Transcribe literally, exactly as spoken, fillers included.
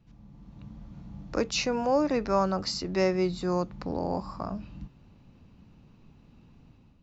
почему ребенок себя ведет плохо